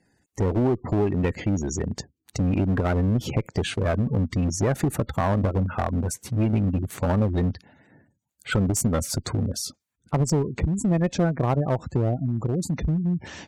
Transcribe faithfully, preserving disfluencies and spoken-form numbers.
der Ruhepol in der Krise sind, die eben gerade nicht hektisch werden und die sehr viel Vertrauen darin haben, dass diejenigen, die vorne sind, schon wissen, was zu tun ist. Aber so Krisenmanager, gerade auch der um, großen Krisen,